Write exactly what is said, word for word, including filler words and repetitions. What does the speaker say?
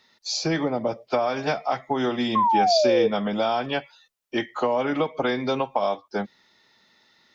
Segue una battaglia a cui Olimpia, Sena, Melania e Corilo prendono parte.